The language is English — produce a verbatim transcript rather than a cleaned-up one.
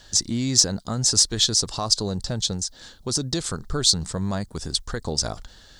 His ease and unsuspicious of hostile intentions was a different person from Mike with his prickles out.